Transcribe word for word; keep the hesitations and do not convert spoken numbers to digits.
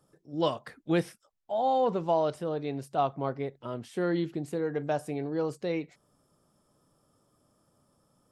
Look, with all the volatility in the stock market, I'm sure you've considered investing in real estate.